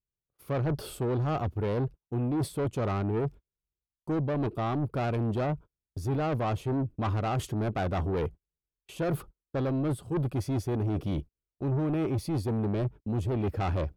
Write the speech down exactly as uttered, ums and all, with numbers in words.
فرحت سولہ اپریل انیس سو چورانوے کو بمقام کارنجہ، ضلع واشم، مہاراشٹر میں پیدا ہوئے۔ شرف تلمذ خود کسی سے نہیں کی، انہوں نے اسی ضمن میں مجھے لکھا ہے۔